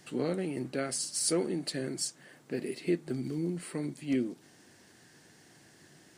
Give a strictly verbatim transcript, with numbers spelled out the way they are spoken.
swirling in dust so intense that it hid the moon from view.